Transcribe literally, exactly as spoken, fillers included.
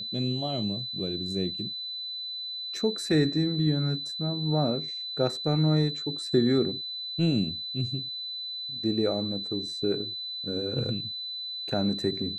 Yönetmenin var mı böyle bir zevkin? Çok sevdiğim bir yönetmen var. Gaspar Noé'yi çok seviyorum. Hmm. Dili anlatılısı, e, kendi teknik